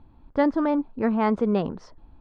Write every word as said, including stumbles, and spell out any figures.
Gentlemen, your hands and names.